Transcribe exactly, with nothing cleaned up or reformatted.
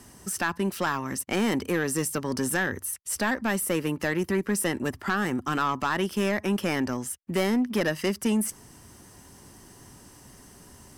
stopping flowers, and irresistible desserts. Start by saving thirty-three percent with Prime on all body care and candles. Then get a fifteen